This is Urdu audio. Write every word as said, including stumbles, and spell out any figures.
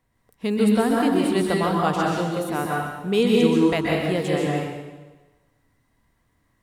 ہندوستان کے دوسرے تمام باشندوں کے ساتھ میل جول پیدا کیا جائے۔